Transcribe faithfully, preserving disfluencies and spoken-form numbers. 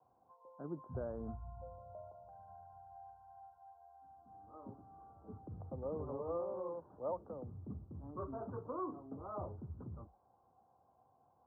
I would say... Hello. Hello, hello. Welcome. Professor Booth. Hello.